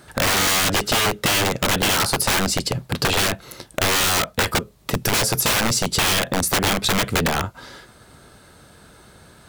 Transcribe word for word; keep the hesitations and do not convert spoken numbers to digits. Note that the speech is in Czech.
děti, ty, rodina a sociální sítě, protože uh, jako ty tvoje sociální sítě, Instagram, Přemek videa,